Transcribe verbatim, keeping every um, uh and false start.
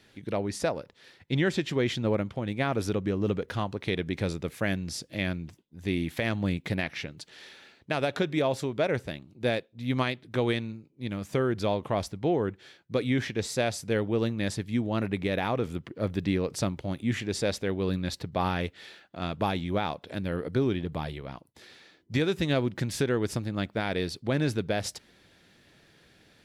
you could always sell it. In your situation, though, what I'm pointing out is it'll be a little bit complicated because of the friends and the family connections. Now, that could be also a better thing, that you might go in, you know, thirds all across the board, but you should assess their willingness. If you wanted to get out of the of the deal at some point, you should assess their willingness to buy uh, buy you out and their ability to buy you out. The other thing I would consider with something like that is, when is the best